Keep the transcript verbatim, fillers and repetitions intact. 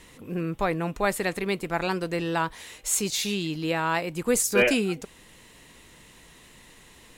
Poi non può essere altrimenti parlando della Sicilia e di questo Beh. titolo.